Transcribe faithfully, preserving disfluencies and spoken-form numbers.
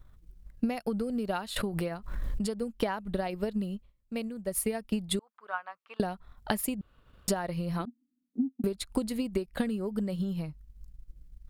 ਮੈਂ ਉਦੋਂ ਨਿਰਾਸ਼ ਹੋ ਗਿਆ ਜਦੋਂ ਕੈਬ ਡਰਾਈਵਰ ਨੇ ਮੈਨੂੰ ਦੱਸਿਆ ਕਿ ਜੋ ਪੁਰਾਣਾ ਕਿਲ੍ਹਾ ਅਸੀਂ ਜਾ ਰਹੇ ਹਾਂ, ਉਸ ਵਿੱਚ ਕੁੱਝ ਵੀ ਦੇਖਣ ਯੋਗ ਨਹੀਂ ਹੈ।